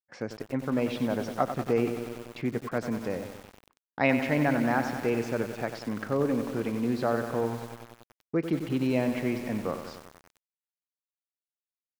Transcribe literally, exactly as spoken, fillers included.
access to information that is up to date to the present day. I am trained on a massive data set of text and code, including news articles, Wikipedia entries, and books.